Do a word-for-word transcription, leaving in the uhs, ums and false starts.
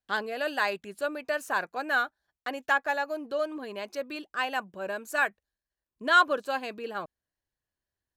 हांगेलो लायटीचो मीटर सारको ना आनी ताका लागून दोन म्हयन्यांचें बील आयलां भरमसाट. ना भरचों हें बील हांव.